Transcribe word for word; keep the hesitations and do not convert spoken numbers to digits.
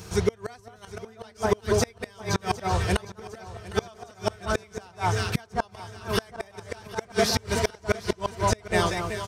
He's a good wrestler, and I know he likes to go for takedowns, you know, and I'm a good wrestler, and one of the things I catch my mind, the fact that this guy's going to shoot, this guy's going to shoot, going for takedowns.